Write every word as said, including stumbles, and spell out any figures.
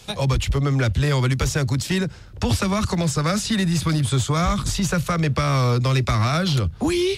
Oh bah tu peux même l'appeler, on va lui passer un coup de fil pour savoir comment ça va, s'il est disponible ce soir, si sa femme n'est pas dans les parages. Oui.